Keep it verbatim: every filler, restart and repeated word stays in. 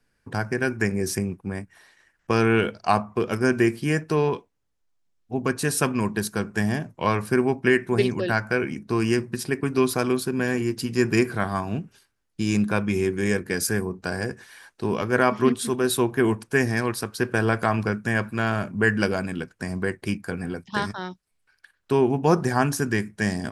उठा के रख देंगे सिंक में। पर आप अगर देखिए तो वो बच्चे सब नोटिस करते हैं और फिर वो प्लेट वहीं बिल्कुल। उठाकर, तो ये पिछले कुछ दो सालों से मैं ये चीजें देख रहा हूँ कि इनका बिहेवियर कैसे होता है। तो अगर आप रोज सुबह सो के उठते हैं और सबसे पहला काम करते हैं अपना बेड लगाने लगते हैं, बेड ठीक करने लगते हाँ हैं, हाँ। तो वो बहुत ध्यान से देखते हैं।